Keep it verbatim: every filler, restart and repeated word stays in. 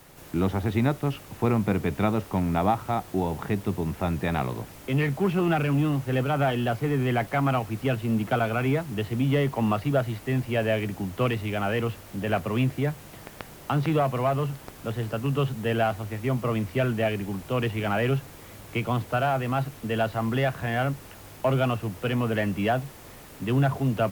Los asesinatos fueron perpetrados con navaja u objeto punzante análogo. En el curso de una reunión celebrada en la sede de la Cámara Oficial Sindical Agraria de Sevilla y con masiva asistencia de agricultores y ganaderos de la provincia, han sido aprobados los estatutos de la Asociación Provincial de Agricultores y Ganaderos, que constará además de la Asamblea General, órgano supremo de la entidad, de una Junta